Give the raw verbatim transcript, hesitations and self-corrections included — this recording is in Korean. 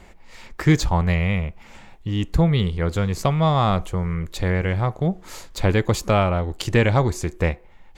그 전에 이 톰이 여전히 썸머와 좀 재회를 하고 잘 될 것이다 라고 기대를 하고 있을 때